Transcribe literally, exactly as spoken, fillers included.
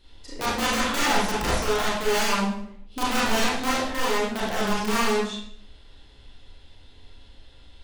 En cada casa pasó a Abraham, he had not heard of our knowledge.